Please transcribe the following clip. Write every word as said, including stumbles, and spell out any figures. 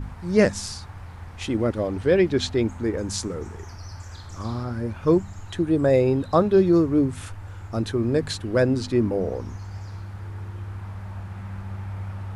Yes, she went on very distinctly and slowly. I hope to remain under your roof until next Wednesday morn.